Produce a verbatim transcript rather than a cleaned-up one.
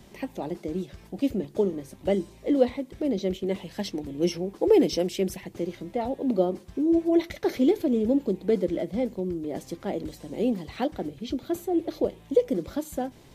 تحدثوا على التاريخ، وكيف ما يقولوا الناس قبل الواحد ما ينجمش ينحي خشمه من وجهه وما ينجمش يمسح التاريخ نتاعه بقام. والحقيقه خلافا اللي ممكن تبادر لاذهانكم يا اصدقائي المستمعين، هالحلقه ماهيش مخصصه للاخوان لكن مخصصه